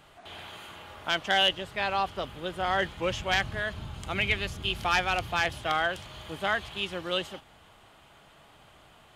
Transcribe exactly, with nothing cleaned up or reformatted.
I'm Charlie, just got off the Blizzard Bushwhacker. I'm gonna give this ski five out of five stars. Blizzard skis are really